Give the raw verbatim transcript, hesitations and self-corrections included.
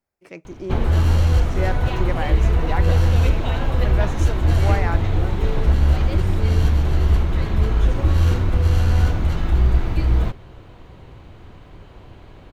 Ikke rigtig enig om. Så jeg tænker bare altid, hvad jeg gør. Men hvad så, så bruger jeg det?